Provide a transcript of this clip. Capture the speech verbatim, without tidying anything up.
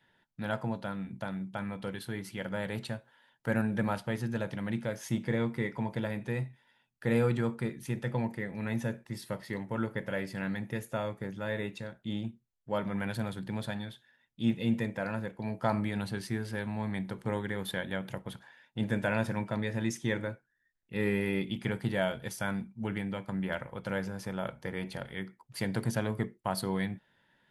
no era como tan, tan, tan notorio eso de izquierda a derecha, pero en demás países de Latinoamérica sí creo que como que la gente, creo yo que siente como que una insatisfacción por lo que tradicionalmente ha estado, que es la derecha, y, o al menos en los últimos años, y, e intentaron hacer como un cambio, no sé si es el movimiento progre o sea, ya otra cosa, intentaron hacer un cambio hacia la izquierda. Eh, y creo que ya están volviendo a cambiar otra vez hacia la derecha. Eh, siento que es algo que pasó